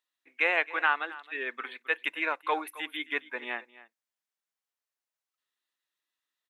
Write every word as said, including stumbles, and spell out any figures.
الجاي هكون عملت بروجكتات كتير هتقوي السي في جدا يعني.